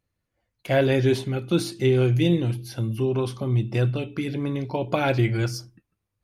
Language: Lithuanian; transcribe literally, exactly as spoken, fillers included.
Kelerius metus ėjo Vilniaus cenzūros komiteto pirmininko pareigas.